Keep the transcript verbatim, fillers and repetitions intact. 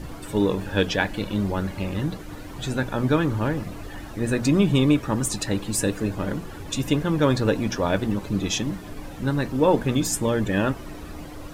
full of her jacket in one hand. She's like, I'm going home. And he's like, didn't you hear me promise to take you safely home? Do you think I'm going to let you drive in your condition? And I'm like, whoa, can you slow down?